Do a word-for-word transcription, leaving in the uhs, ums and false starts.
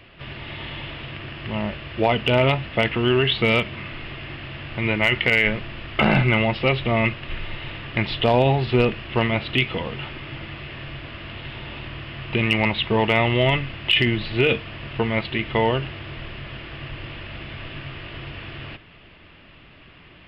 Alright, wipe data, factory reset, and then OK it. And then once that's done, install zip from S D card. Then you want to scroll down one, choose zip from S D card.